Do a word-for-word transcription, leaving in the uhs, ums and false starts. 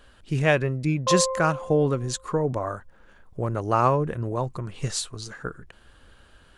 He had indeed just got hold of his crowbar when a loud and welcome hiss was heard.